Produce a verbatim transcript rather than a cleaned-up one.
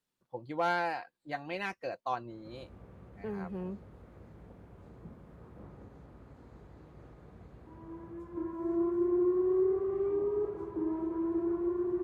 ผมคิดว่ายังไม่น่าเกิดตอนนี้นะอืคอรับฮึ